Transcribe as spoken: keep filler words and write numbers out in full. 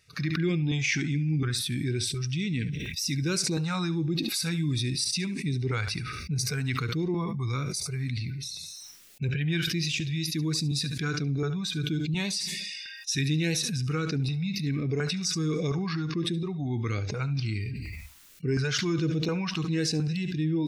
подкрепленный еще и мудростью и рассуждением, всегда склонял его быть в союзе с тем из братьев, на стороне которого была справедливость. Например, в тысяча двести восемьдесят пятом году святой князь, соединяясь с братом Дмитрием, обратил свое оружие против другого брата, Андрея. Произошло это потому, что князь Андрей привел